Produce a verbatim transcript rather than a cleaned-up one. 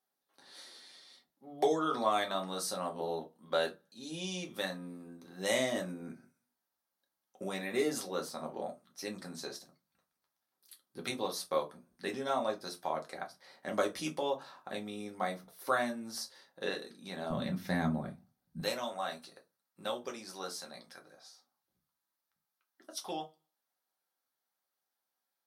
borderline unlistenable, but even then, when it is listenable, it's inconsistent. The people have spoken. They do not like this podcast. And by people, I mean my friends, uh, you know, and family. They don't like it. Nobody's listening to this. That's cool.